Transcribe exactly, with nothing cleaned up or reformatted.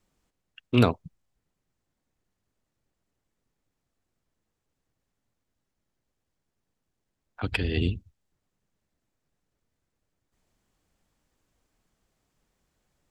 No, ok.